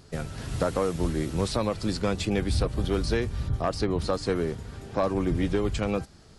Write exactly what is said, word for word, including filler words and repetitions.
დაკავებული მოსამართლის განჩინების საფუძველზე არსებობს ასევე ფარული ვიდეო ჩანაწერი